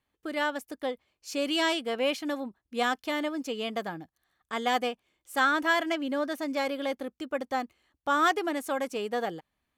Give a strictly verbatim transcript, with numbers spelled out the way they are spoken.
പുരാവസ്തുക്കൾ ശരിയായി ഗവേഷണവും വ്യാഖ്യാനവും ചെയ്യേണ്ടതാണ്, അല്ലാതെ സാധാരണ വിനോദസഞ്ചാരികളെ തൃപ്തിപ്പെടുത്താൻ പാതിമനസ്സോടെ ചെയ്തതല്ല.